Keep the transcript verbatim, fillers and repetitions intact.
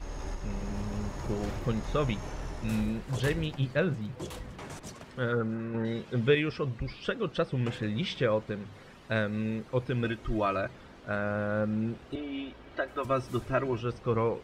ku końcowi. Jamie i Elsie, wy już od dłuższego czasu myśleliście o tym, o tym rytuale i tak do was dotarło, że skoro